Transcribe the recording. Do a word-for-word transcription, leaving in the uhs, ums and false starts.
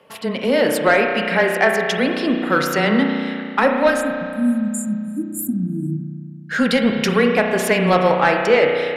often is, right? Because as a drinking person, I wasn't who didn't drink at the same level I did.